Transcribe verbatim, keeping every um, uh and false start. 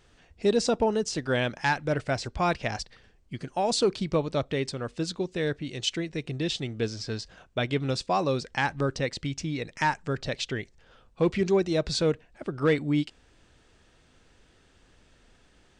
Hit us up on Instagram at Better Faster Podcast. You can also keep up with updates on our physical therapy and strength and conditioning businesses by giving us follows at Vertex P T and at Vertex Strength. Hope you enjoyed the episode. Have a great week.